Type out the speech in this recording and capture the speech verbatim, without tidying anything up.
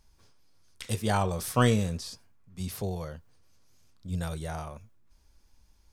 if y'all are friends before, you know, y'all